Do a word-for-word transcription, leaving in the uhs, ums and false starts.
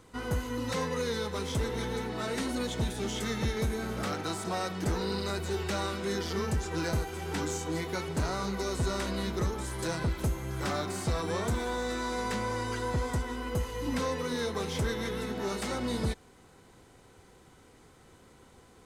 Добрые, большие, мои зрачки все шире. Когда смотрю на тебя, вижу взгляд. Пусть никогда глаза не грустят, как сова. Добрые, большие глаза мне не